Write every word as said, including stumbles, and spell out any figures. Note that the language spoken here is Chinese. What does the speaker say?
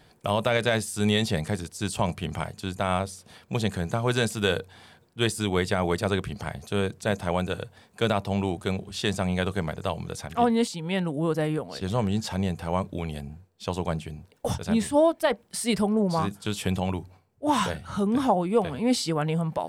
然后大概在十年前开始自创品牌，就是大家目前可能大家会认识的瑞士维嘉维嘉这个品牌，就是在台湾的各大通路跟线上应该都可以买得到我们的产品。哦，你的洗面乳我有在用诶、欸，洗面乳我们已经蝉联台湾五年销售冠军。哇，你说在实体通路吗？就是全通路。哇，很好用，因为洗完脸很宝